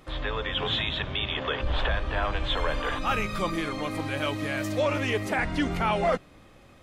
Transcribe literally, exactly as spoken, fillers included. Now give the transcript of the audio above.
Hostilities will cease immediately. Stand down and surrender. I didn't come here to run from the Helghast. Order the attack, you coward!